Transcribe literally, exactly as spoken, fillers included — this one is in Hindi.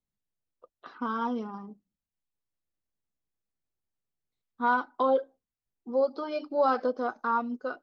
हाँ यार। हाँ, और वो तो एक वो आता था आम का,